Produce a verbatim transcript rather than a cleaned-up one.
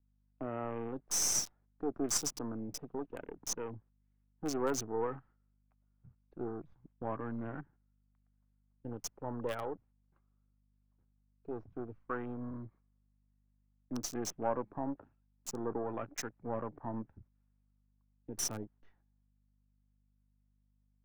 Uh, let's go through the system and take a look at it. So here's a reservoir. There's water in there, and it's plumbed out. Goes through the frame into this water pump. It's a little electric water pump. It's like